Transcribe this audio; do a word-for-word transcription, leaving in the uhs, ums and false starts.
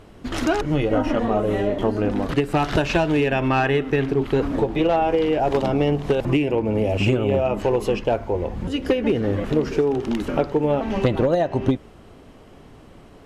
Nu era așa mare problemă. De fapt, așa nu era mare, pentru că copila are abonament din România și din ea folosește acolo. Zic că e bine, nu știu, acum... Pentru ăia cu